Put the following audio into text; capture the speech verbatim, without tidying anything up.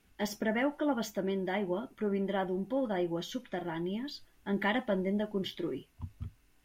Es preveu que l'abastament d'aigua provindrà d'un pou d'aigües subterrànies encara pendent de construir.